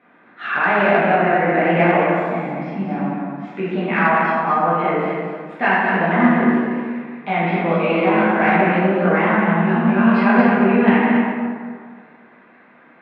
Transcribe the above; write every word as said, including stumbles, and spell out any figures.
high above everybody else and, you know, speaking out all of his stuff to the masses. And people ate it up, right? And they look around and like, oh my gosh, how could they believe that?